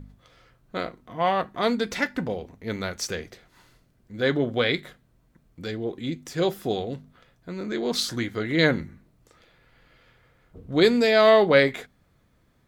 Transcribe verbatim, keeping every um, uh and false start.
uh, are undetectable in that state. They will wake, they will eat till full, and then they will sleep again. When they are awake,